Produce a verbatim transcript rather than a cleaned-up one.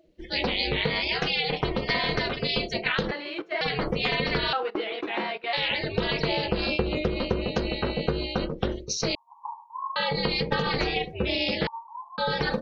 ضيعي معايا ويا الحنانة بغيتك عقليتي مزيانة ودعي مع كاع المجانين شي اللي طالع في ميلة